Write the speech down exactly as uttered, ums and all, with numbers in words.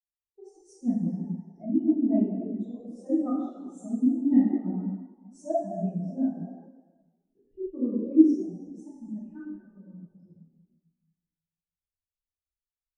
Just explain to any young lady who talks so much to the same gentleman, and certainly the observer, that people will accuse her of setting the cap for them.